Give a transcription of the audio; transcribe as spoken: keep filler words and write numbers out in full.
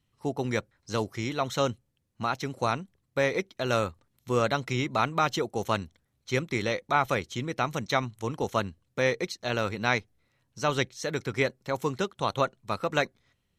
Khu công nghiệp Dầu khí Long Sơn, mã chứng khoán pê ích lờ, vừa đăng ký bán ba triệu cổ phần, chiếm tỷ lệ ba phẩy chín mươi tám phần trăm vốn cổ phần pê ích lờ hiện nay. Giao dịch sẽ được thực hiện theo phương thức thỏa thuận và khớp lệnh.